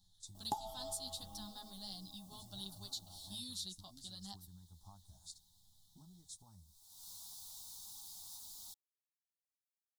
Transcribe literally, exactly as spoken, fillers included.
But if you fancy a trip down memory lane, you won't believe which hugely popular Netflix to make a podcast. Let me explain.